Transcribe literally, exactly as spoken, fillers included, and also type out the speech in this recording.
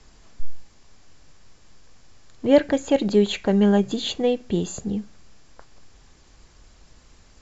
верка сердючка мелодичные песни